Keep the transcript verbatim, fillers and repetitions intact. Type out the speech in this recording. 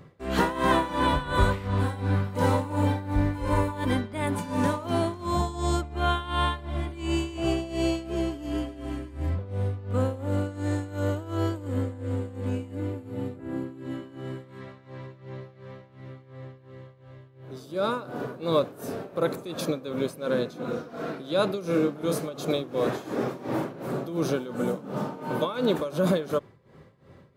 Я ну, от, практично дивлюсь на речі. Я дуже люблю смачний борщ. Дуже люблю. Вані бажаю, щоб